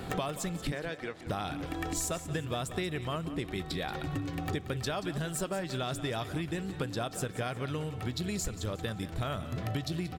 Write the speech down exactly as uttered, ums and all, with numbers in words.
ਪਾਲ ਸਿੰਘ ਖਹਿਰਾ ਗ੍ਰਿਫਤਾਰ, ਸੱਤ ਦਿਨ ਵਾਸਤੇ ਰਿਮਾਂਡ ਤੇ ਭੇਜਿਆ। ਤੇ ਪੰਜਾਬ ਵਿਧਾਨ ਸਭਾ ਇਜਲਾਸ ਦੇ ਆਖਰੀ ਦਿਨ ਪੰਜਾਬ ਸਰਕਾਰ ਵੱਲੋਂ ਬਿਜਲੀ ਸਮਝੌਤਿਆਂ ਦੀ ਥਾਂ ਬਿਜਲੀ